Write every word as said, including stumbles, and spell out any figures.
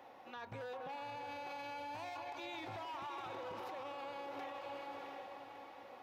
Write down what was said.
नगे की बारिशों में